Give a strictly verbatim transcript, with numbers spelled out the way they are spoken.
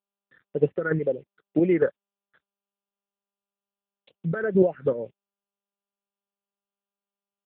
هتختار انهي بلد؟ وليه بقى؟ بلد واحده اه